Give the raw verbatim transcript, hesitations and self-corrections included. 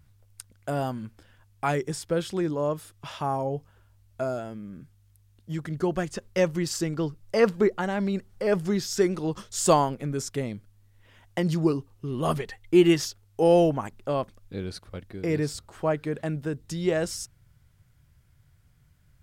Um, I especially love how um, you can go back to every single, every, and I mean every single song in this game, and you will love it. It is, oh my, uh, it is quite good. It is quite good, and the D S